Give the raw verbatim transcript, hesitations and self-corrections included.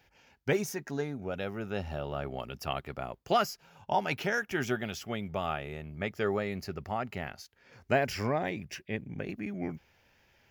Basically, whatever the hell I want to talk about. Plus, all my characters are going to swing by and make their way into the podcast. That's right. And maybe we'll